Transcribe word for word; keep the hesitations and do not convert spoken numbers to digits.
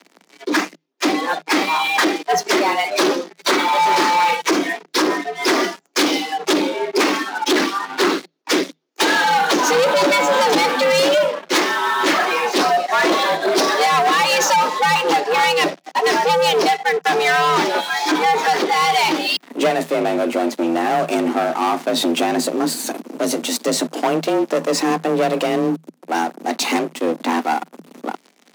Let's forget it. So you think this is a victory? Yeah, why are you so frightened of hearing a, an opinion different from your own? You're pathetic. Janice Fiamengo joins me now in her office. And Janice, it must, was it just disappointing that this happened yet again? Uh, attempt to, to have a